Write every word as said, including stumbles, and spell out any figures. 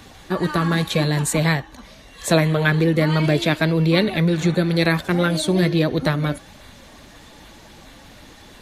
utama Jalan Sehat. Selain mengambil dan membacakan undian, Emil juga menyerahkan langsung hadiah utama